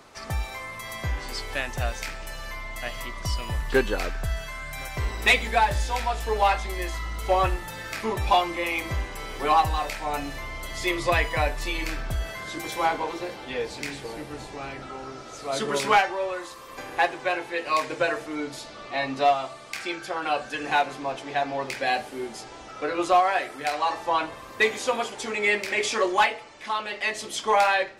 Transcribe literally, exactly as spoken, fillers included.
This is fantastic. I hate this so much. Good job. Thank you guys so much for watching this fun food pong game. We all had a lot of fun. Seems like uh, Team Super Swag, what was it? Yeah, Super Swag. Super Swag Rollers. Swag Super rollers. Swag Rollers had the benefit of the better foods, and uh, Team Turn Up didn't have as much. We had more of the bad foods, but it was alright. We had a lot of fun. Thank you so much for tuning in. Make sure to like, comment, and subscribe.